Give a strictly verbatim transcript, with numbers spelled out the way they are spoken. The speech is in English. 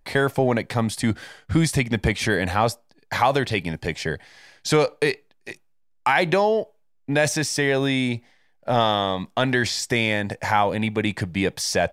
careful when it comes to who's taking the picture and how, how they're taking the picture. So it, it, I don't necessarily um, understand how anybody could be upset